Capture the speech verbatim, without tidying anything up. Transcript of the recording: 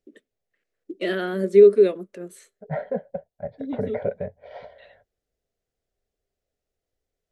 いやー、地獄が待ってます。はい、じゃあこれからね。